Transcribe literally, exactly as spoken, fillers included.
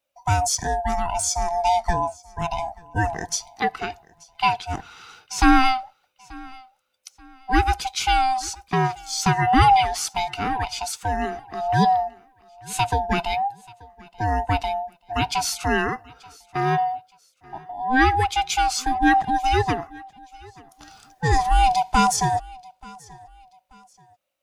Let's see whether it's illegal winning or not. Okay, good. So, whether to choose a ceremonial speaker, which is for a non-civil wedding, or a wedding registrar, um, why would you choose for one or the other? Well, it really depends on